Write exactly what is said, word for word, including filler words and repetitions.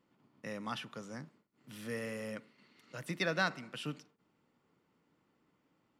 משהו כזה, ורציתי לדעת אם פשוט